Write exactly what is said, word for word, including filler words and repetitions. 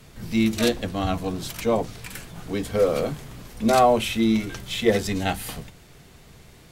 Did a marvelous job with her. Now she she has enough